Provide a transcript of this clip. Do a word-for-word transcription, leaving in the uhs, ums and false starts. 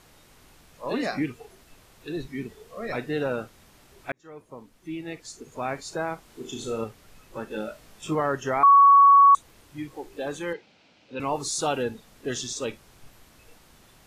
Oh it yeah, is beautiful. It is beautiful. Oh yeah. I did a. I drove from Phoenix to Flagstaff, which is a like a two-hour drive. Beautiful desert, and then all of a sudden, there's just like